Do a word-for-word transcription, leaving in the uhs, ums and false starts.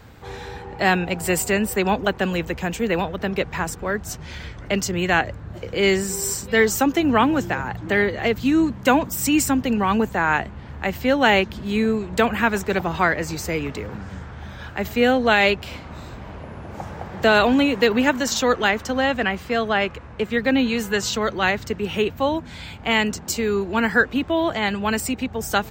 um, existence. They won't let them leave the country. They won't let them get passports. And to me, that is, there's something wrong with that. There, if you don't see something wrong with that, I feel like you don't have as good of a heart as you say you do. I feel like the only that we have this short life to live, and I feel like if you're going to use this short life to be hateful and to want to hurt people and want to see people suffer